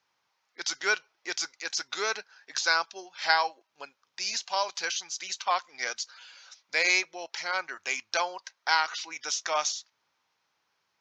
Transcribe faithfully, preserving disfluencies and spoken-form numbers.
It's a good it's a it's a good example how when these politicians, these talking heads, they will pander. They don't actually discuss